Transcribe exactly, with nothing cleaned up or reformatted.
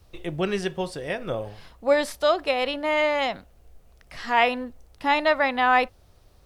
When is it supposed to end, though? We're still getting it kind kind of right now. I